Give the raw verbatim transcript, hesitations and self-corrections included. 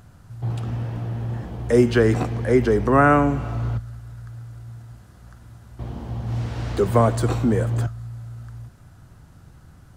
A J, A J Brown, Devonta Smith.